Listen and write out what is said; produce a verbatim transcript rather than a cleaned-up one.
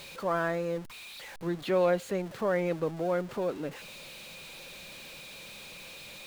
crying, rejoicing, praying, but more importantly,